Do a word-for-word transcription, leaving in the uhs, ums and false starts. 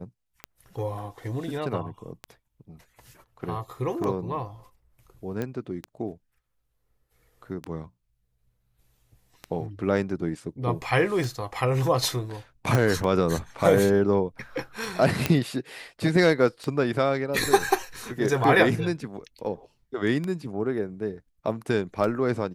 와, 괴물이긴 쉽진 않을 하다. 것 같아. 음, 그래. 아, 그런 그런 거였구나. 원핸드도 있고 그 뭐야? 어 음. 블라인드도 나 있었고 발로 있었잖아. 발로 맞추는 거. 발 맞아 나 발도 아니 씨 지금 생각하니까 존나 이상하긴 한데 그게 이제 그게 말이 왜 안 돼. 있는지 모, 어, 그게 왜 있는지 모르겠는데 아무튼 발로 해서 한